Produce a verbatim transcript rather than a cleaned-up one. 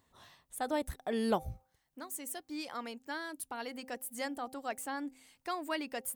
Ça doit être long. Non, c'est ça. Puis en même temps, tu parlais des quotidiennes tantôt, Roxane. Quand on voit les quotidiennes